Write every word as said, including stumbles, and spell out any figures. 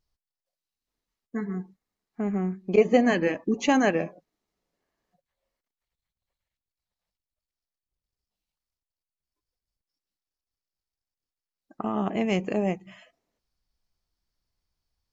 Hı hı. Hı hı. Gezen arı, uçan arı. Aa, evet, evet.